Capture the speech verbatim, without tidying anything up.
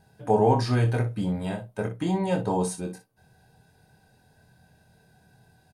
породжує терпіння, терпіння – досвід.